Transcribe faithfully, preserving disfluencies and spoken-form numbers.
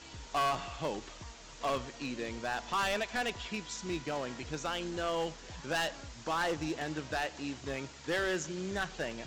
a hope of eating that pie, and it kind of keeps me going because I know that by the end of that evening, there is nothing